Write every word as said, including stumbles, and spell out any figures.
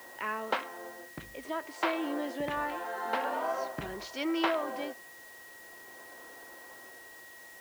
out. It's not the same as when I was punched in the old days.